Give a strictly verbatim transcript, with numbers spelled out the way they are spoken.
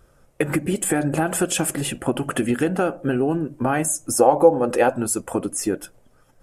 Im Gebiet werden landwirtschaftliche Produkte wie Rinder, Melonen, Mais, Sorghum und Erdnüsse produziert.